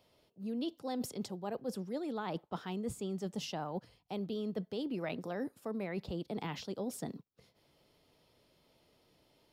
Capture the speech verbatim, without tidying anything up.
unique glimpse into what it was really like behind the scenes of the show and being the baby wrangler for Mary-Kate and Ashley Olsen.